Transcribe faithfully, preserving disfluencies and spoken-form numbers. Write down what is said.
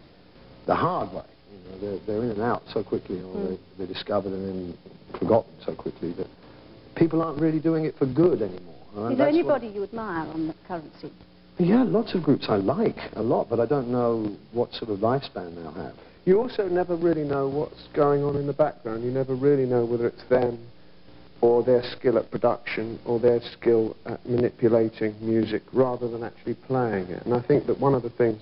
the hard way. You know, they're, they're in and out so quickly, or mm. they're, they're discovered and then forgotten so quickly that people aren't really doing it for good anymore. Right? Is there That's anybody you admire on the current scene? Yeah, lots of groups I like a lot, but I don't know what sort of lifespan they'll have. You also never really know what's going on in the background. You never really know whether it's them or their skill at production or their skill at manipulating music rather than actually playing it. And I think that one of the things